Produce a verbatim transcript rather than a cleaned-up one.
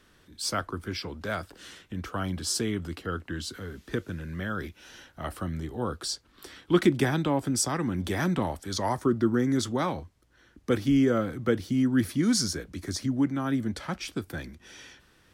sacrificial death in trying to save the characters uh, Pippin and Merry uh, from the orcs. Look at Gandalf and Saruman. Gandalf is offered the ring as well, but he uh, but he refuses it because he would not even touch the thing.